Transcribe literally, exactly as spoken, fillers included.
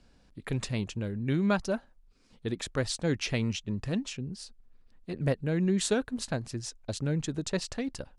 It contained no new matter. It expressed no changed intentions. It met no new circumstances as known to the testator.